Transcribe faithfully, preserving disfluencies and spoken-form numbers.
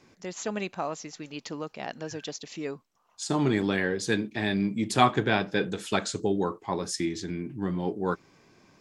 There's so many policies we need to look at, and those are just a few. So many layers. And and you talk about the, the flexible work policies and remote work.